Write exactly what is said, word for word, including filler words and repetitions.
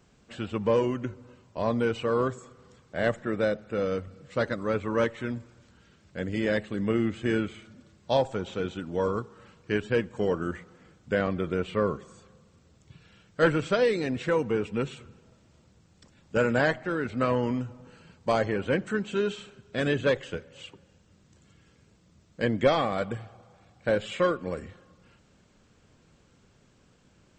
His abode on this earth after that uh, second resurrection, and he actually moves his office, as it were, his headquarters, down to this earth. There's a saying in show business that an actor is known by his entrances and his exits. And God has certainly